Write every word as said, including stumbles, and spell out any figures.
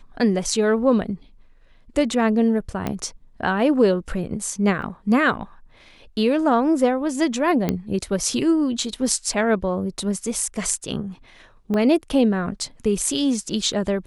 unless you're a woman." The dragon replied, "I will, prince, now, now." Ere long there was the dragon. It was huge, it was terrible, it was disgusting. When it came out, they seized each other